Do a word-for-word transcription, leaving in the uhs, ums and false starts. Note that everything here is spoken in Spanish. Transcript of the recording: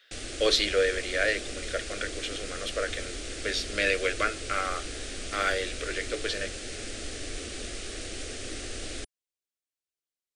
o si lo debería de comunicar con recursos humanos para que pues me devuelvan a, a el proyecto pues en el